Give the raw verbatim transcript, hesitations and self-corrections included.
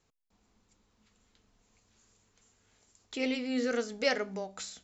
телевизор sberbox